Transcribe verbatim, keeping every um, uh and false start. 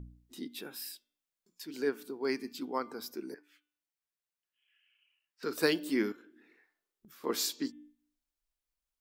Teach us to live the way that you want us to live. So thank you for speaking.